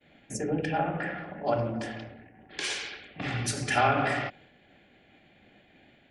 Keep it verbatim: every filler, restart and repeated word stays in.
Silbertag und zum Tag